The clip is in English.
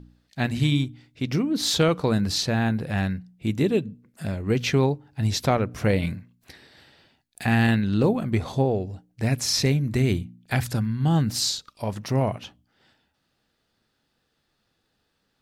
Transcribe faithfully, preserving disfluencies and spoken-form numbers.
And he, he drew a circle in the sand, and he did a, a ritual, and he started praying. And lo and behold, that same day, after months of drought,